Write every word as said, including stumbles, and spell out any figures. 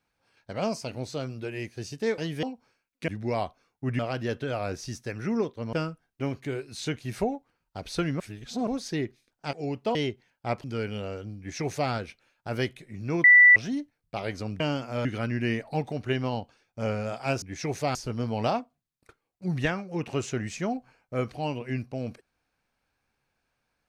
Eh bien, ça consomme de l'électricité arrivée du bois ou du radiateur à système Joule, autrement. Donc, euh, ce qu'il faut, absolument, c'est autant de, du chauffage avec une autre énergie, par exemple euh, du granulé en complément euh, à du chauffage à ce moment-là, ou bien, autre solution, euh, prendre une pompe